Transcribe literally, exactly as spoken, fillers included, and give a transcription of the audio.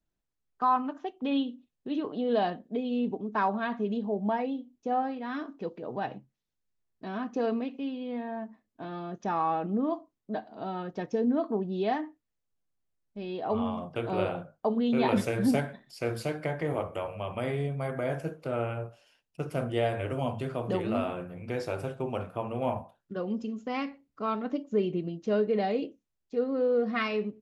con nó thích đi, ví dụ như là đi Vũng Tàu ha thì đi Hồ Mây chơi đó, kiểu kiểu vậy đó, chơi mấy cái ờ, trò nước, đ- ờ, trò chơi nước đồ gì á, thì ông Ờ, tức ờ, là ông ghi tức nhận. là xem xét xem xét các cái hoạt động mà mấy mấy bé thích ờ, thích tham gia nữa đúng không, chứ không chỉ Đúng, là những cái sở thích của mình không đúng không? đúng chính xác, con nó thích gì thì mình chơi cái đấy, chứ hai